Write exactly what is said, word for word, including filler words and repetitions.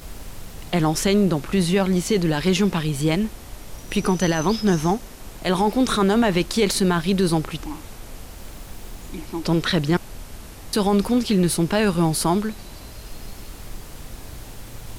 Elle enseigne dans plusieurs lycées de la région parisienne, puis quand elle a vingt-neuf ans, elle rencontre un homme avec qui elle se marie deux ans plus tard. Ils s'entendent très bien, se rendent compte qu'ils ne sont pas heureux ensemble.